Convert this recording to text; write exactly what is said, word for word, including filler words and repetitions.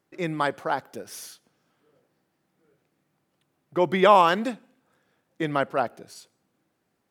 in my practice. Go beyond in my practice.